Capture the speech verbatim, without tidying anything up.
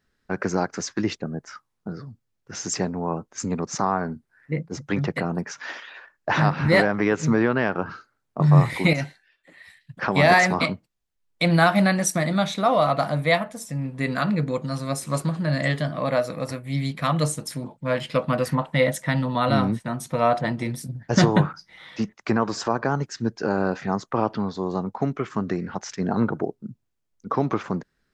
halt gesagt, was will ich damit? Also, das ist ja nur, das sind ja nur Zahlen. Ja, Das bringt ja gar nichts. Ja, wer, wären wir jetzt Millionäre. Aber gut, ja, kann man ja, nichts im, machen. im Nachhinein ist man immer schlauer, aber wer hat das denn denen angeboten? Also was, was machen deine Eltern oder so? Also wie, wie kam das dazu? Weil ich glaube mal, das macht ja jetzt kein normaler Mhm. Finanzberater in dem Sinn. Also, die, genau, das war gar nichts mit äh, Finanzberatung oder so, sondern ein Kumpel von denen hat es denen angeboten. Ein Kumpel von